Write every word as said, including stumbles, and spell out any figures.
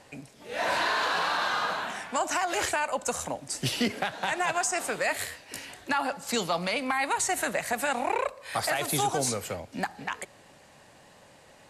Ja. Want hij ligt daar op de grond. Ja. En hij was even weg. Nou, viel wel mee, maar hij was even weg. Even... Maar vijftien seconden of zo? Nou, nou...